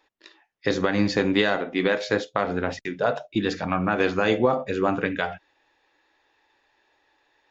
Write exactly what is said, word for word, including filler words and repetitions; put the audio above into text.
Es van incendiar diverses parts de la ciutat i les canonades d'aigua es van trencar.